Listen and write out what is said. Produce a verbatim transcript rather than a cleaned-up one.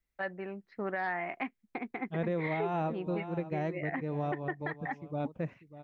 दिल छू रहा है। अरे वाह, आप ठीक तो है, पूरे ठीक गायक बन गए। है। वाह वाह, बहुत अच्छी बात है।